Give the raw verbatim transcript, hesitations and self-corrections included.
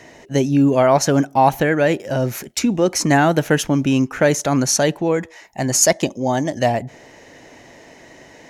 that you are also an author, right, of two books now, the first one being Christ on the Psych Ward, and the second one that